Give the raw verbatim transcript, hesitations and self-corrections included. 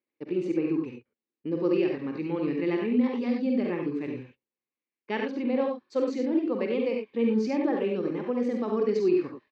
de príncipe y duque. No podía haber matrimonio entre la reina y alguien de rango inferior. Carlos primero solucionó el inconveniente renunciando al reino de Nápoles en favor de su hijo,